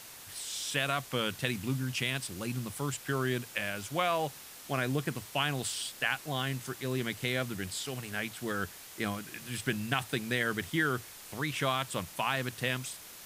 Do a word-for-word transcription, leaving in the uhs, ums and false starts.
set up uh, Teddy Bluger chance late in the first period as well. When I look at the final stat line for Ilya Mikheyev, there have been so many nights where, you know, there's been nothing there. But here, three shots on five attempts,